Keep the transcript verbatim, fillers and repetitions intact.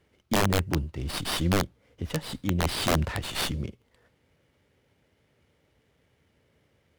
因的问题是什么，或者是因的心态是什么。